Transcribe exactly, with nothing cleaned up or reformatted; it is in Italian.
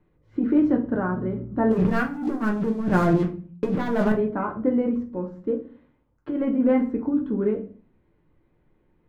Si fece attrarre dalle grandi domande morali e dalla varietà delle risposte che le diverse culture